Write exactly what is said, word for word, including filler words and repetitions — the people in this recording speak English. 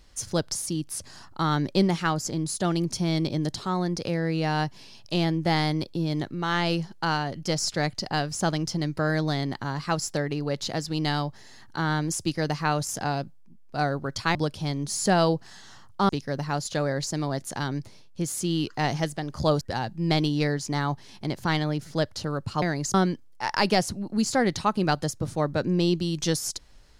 flipped seats um, in the house in Stonington, in the Tolland area, and then in my uh, district of Southington and Berlin, uh, House thirty, which, as we know, um, Speaker of the House, uh, are retired Republican. So, um, Speaker of the House, Joe Arasimowicz, um, his seat uh, has been closed uh, many years now, and it finally flipped to Republican. Um, I guess we started talking about this before, but maybe just